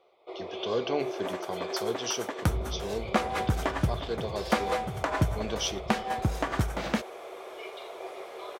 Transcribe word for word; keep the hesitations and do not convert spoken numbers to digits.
Die Bedeutung für die pharmazeutische Produktion wird in der Fachliteratur unterschiedlich.